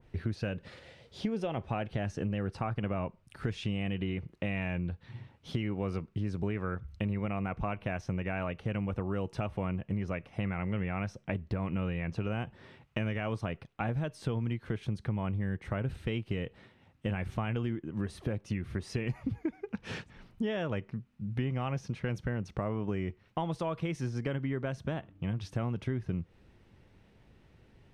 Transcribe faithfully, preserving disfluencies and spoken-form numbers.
who said he was on a podcast and they were talking about Christianity, and he was a he's a believer, and he went on that podcast and the guy like hit him with a real tough one, and he's like, hey man, I'm gonna be honest, I don't know the answer to that. And the guy was like, I've had so many Christians come on here try to fake it, and I finally respect you for saying yeah, like being honest and transparent is probably almost all cases is going to be your best bet, you know, just telling the truth. And